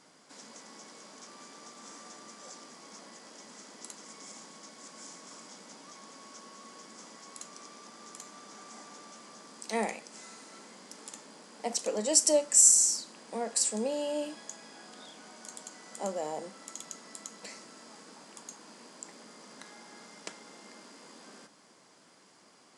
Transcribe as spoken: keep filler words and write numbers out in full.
Alright. Expert logistics works for me. Oh god.